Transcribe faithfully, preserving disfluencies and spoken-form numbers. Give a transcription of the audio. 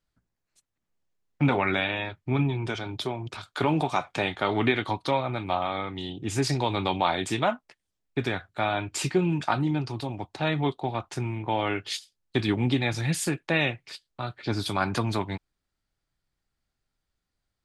근데 원래 부모님들은 좀 다 그런 것 같아. 그러니까 우리를 걱정하는 마음이 있으신 거는 너무 알지만, 그래도 약간 지금 아니면 도전 못 해볼 것 같은 걸 그래도 용기 내서 했을 때, 아, 그래도 좀 안정적인